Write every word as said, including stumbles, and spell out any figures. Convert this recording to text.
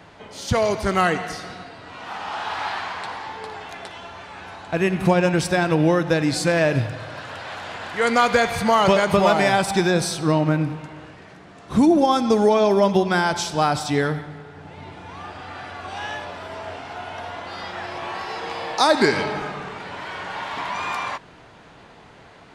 show tonight. I didn't quite understand a word that he said. You're not that smart, but, that's but why. Let me ask you this, Roman. Who won the Royal Rumble match last year? I did.